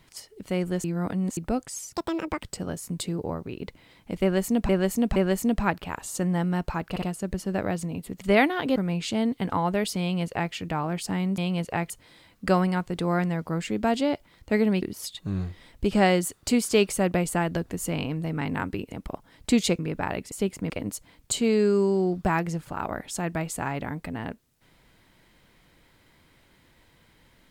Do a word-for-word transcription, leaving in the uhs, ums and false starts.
If they listen to written books, get them a book to listen to or read. If they listen to they listen to they listen to podcasts, send them a podcast episode that resonates with. If they're not getting information and all they're seeing is extra dollar signs, seeing is X going out the door in their grocery budget, they're going to be used. Mm. Because two steaks side by side look the same. They might not be example. Two chicken be a bad example. Steaks chickens. Two bags of flour side by side aren't going to.